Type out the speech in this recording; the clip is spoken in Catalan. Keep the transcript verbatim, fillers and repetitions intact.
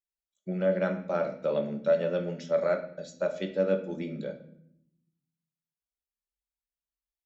Una gran part de la muntanya de Montserrat està feta de pudinga.